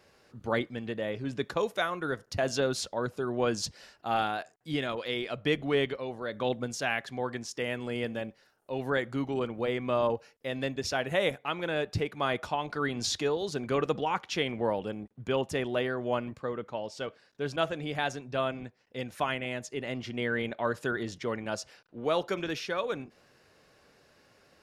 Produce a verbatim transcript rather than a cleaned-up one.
Brightman today, who's the co-founder of Tezos. Arthur was, uh, you know, a, a bigwig over at Goldman Sachs, Morgan Stanley, and then over at Google and Waymo, and then decided, hey, I'm going to take my conquering skills and go to the blockchain world, and built a layer one protocol. So there's nothing he hasn't done in finance, in engineering. Arthur is joining us. Welcome to the show. And